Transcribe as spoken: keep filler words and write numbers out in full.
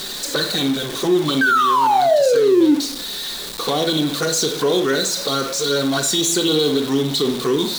second improvement video, and I have to say it's quite an impressive progress, but um, I see still a little bit room to improve.